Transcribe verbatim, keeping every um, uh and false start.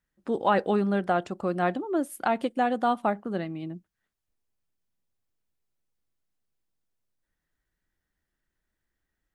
Bu ay oyunları daha çok oynardım ama s- erkeklerde daha farklıdır eminim.